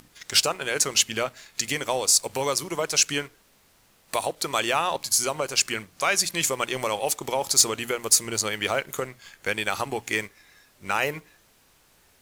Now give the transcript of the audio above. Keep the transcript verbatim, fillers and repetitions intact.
gestandenen älteren Spieler, die gehen raus. Ob Borgasude weiterspielen, behaupte mal ja. Ob die zusammen weiterspielen, weiß ich nicht, weil man irgendwann auch aufgebraucht ist, aber die werden wir zumindest noch irgendwie halten können. Werden die nach Hamburg gehen? Nein.